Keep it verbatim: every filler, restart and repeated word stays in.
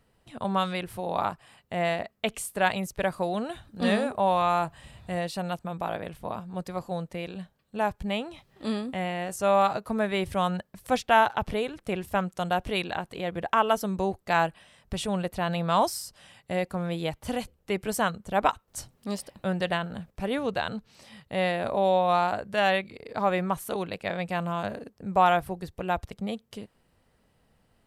om man vill få eh, extra inspiration nu mm. och eh, känner att man bara vill få motivation till löpning. Mm. Eh, så kommer vi från första april till femtonde april att erbjuda alla som bokar personlig träning med oss eh, kommer vi ge trettio procent rabatt Just det. Under den perioden. Eh, och där har vi massa olika. Vi kan ha bara fokus på löpteknik.